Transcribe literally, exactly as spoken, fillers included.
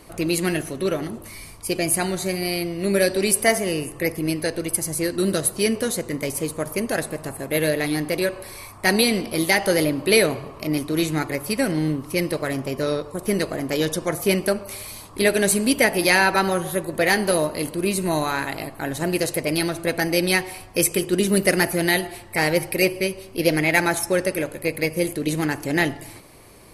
optimismo en el futuro, ¿no? Si pensamos en el número de turistas, el crecimiento de turistas ha sido de un doscientos setenta y seis por ciento respecto a febrero del año anterior. También el dato del empleo en el turismo ha crecido en un ciento cuarenta y dos, ciento cuarenta y ocho por ciento. Y lo que nos invita a que ya vamos recuperando el turismo a, a los ámbitos que teníamos prepandemia es que el turismo internacional cada vez crece y de manera más fuerte que lo que crece el turismo nacional.